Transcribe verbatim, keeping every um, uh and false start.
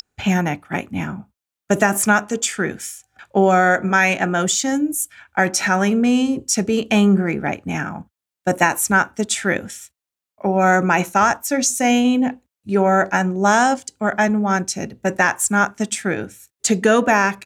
panic right now, but that's not the truth. Or my emotions are telling me to be angry right now, but that's not the truth. Or my thoughts are saying you're unloved or unwanted, but that's not the truth. To go back